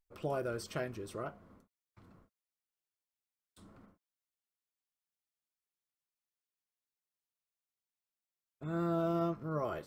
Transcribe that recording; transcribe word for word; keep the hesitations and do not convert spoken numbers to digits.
apply those changes, right? Um, right.